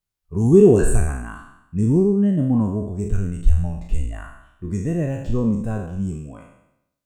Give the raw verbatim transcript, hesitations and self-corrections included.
Rũĩ rwa Sagana nĩruo rũnene mũno gũkũ gĩtarũ-inĩ kĩa Mount Kenya, rũgĩtherera kilomita ngiri ĩmwe.